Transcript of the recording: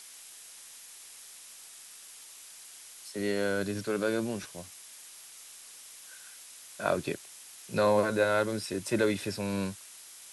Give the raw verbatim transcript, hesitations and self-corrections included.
C'est euh, Les Étoiles Vagabondes, je crois. Ah, ok. Non, le dernier album, c'est tu sais, là où il fait son,